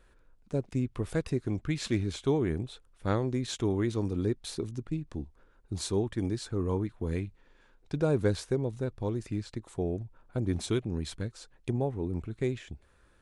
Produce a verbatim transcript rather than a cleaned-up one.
that the prophetic and priestly historians found these stories on the lips of the people, and sought in this heroic way to divest them of their polytheistic form and, in certain respects, immoral implication.